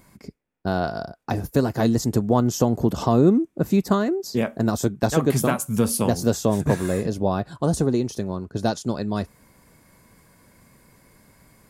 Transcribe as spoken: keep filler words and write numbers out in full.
uh, I feel like I listened to one song called Home a few times. Yeah. And that's a, that's no, a good song. That's the song. That's the song probably is why. Oh, that's a really interesting one because that's not in my